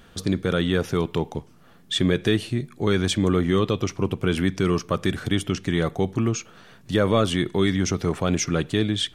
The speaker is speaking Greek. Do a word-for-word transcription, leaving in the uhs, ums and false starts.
στην Υπεραγία Θεοτόκο. Συμμετέχει ο εδεσιμολογιότατος πρωτοπρεσβύτερος πατήρ Χρήστος Κυριακόπουλος, διαβάζει ο ίδιος ο Θεοφάνης Σουλακέλης